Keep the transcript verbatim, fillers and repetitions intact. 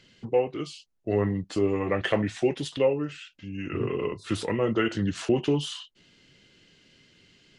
gebaut ist. Und äh, dann kamen die Fotos, glaube ich, die äh, fürs Online-Dating, die Fotos.